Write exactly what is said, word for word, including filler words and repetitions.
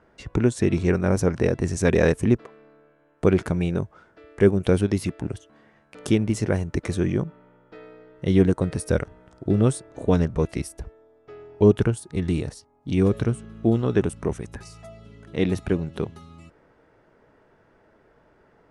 discípulos se dirigieron a las aldeas de Cesarea de Filipo. Por el camino, preguntó a sus discípulos: ¿quién dice la gente que soy yo? Ellos le contestaron: unos Juan el Bautista, otros Elías y otros uno de los profetas. Él les preguntó: